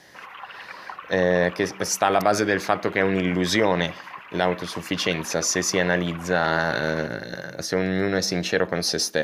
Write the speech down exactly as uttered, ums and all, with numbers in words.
eh, che sta alla base del fatto che è un'illusione l'autosufficienza, se si analizza, eh, se ognuno è sincero con se stesso.